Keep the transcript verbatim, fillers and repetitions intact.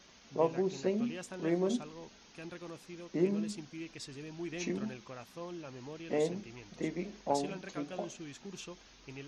en la actualidad están lejos, algo que han reconocido que no les impide que se lleve muy dentro, en el corazón, la memoria y los sentimientos. Así lo han recalcado en su discurso en el